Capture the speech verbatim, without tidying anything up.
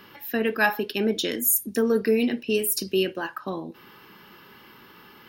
photographic images, the lagoon appears to be a black hole.